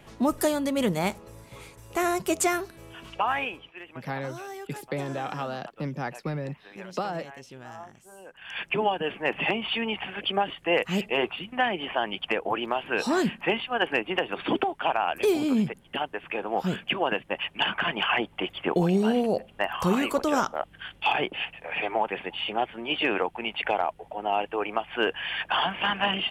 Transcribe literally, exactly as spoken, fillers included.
もう一回読んでみるね。たけちゃん。はい、失礼しました。Kind of expand out how that impacts women. But 今日はですね、先週に続きまして、はい、えー、深大寺さんに来ております。はい、先週はですね、深大寺の外からレポートしていたんですけれども、えーはい、今日はですね、中に入ってきておりましてですね。ということは、はい、もうですね、しがつにじゅうろくにちから行われております、元三大師